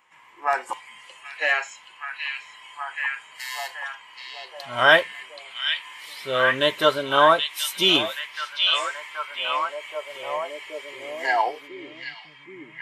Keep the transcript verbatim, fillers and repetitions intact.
Run. Pass. Alright. So Nick doesn't know it. Steve. Steve. Mel.